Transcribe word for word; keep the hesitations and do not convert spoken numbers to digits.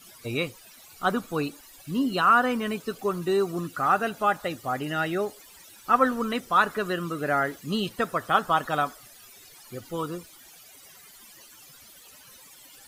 ஏயே, அது போய் நீ யாரை நினைத்து கொண்டு உன் காதல் பாட்டை பாடினாயோ அவள் உன்னை பார்க்க விரும்புகிறாள். நீ இஷ்டப்பட்டால் பார்க்கலாம். எப்போது?